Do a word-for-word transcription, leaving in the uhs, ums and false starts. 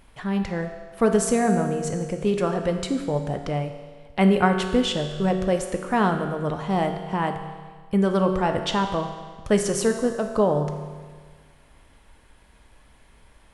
behind her, for the ceremonies in the cathedral had been twofold that day, and the archbishop, who had placed the crown on the little head, had, in the little private chapel, placed a circlet of gold